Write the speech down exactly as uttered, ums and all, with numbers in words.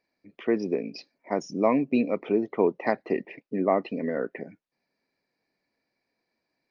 president has long been a political tactic in Latin America.